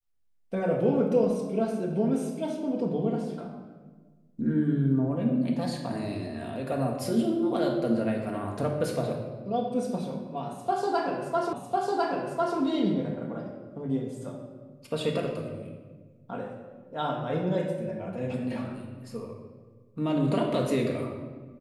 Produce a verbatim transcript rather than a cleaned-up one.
だからボムとスプラッシュ、ボムスプラッシュボムとボムラッシュか。うーん、俺もね、確かね、あれかな、通常の方がだったんじゃないかな、トラップスパシャ。トラップスパショ。まあ、スパショだから、スパショ、スパショだから、スパショゲーミングだから、これ。このゲーム実は。スパシャいたかったのに。あれ。いや、マイムナイツってだから誰なんだよ。そう。まあでもトラップは強いから。